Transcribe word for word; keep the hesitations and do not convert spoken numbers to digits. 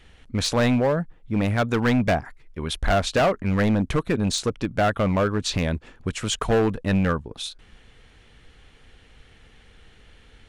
Miss Langmore, you may have the ring back. It was passed out, and Raymond took it and slipped it back on Margaret's hand, which was cold and nerveless.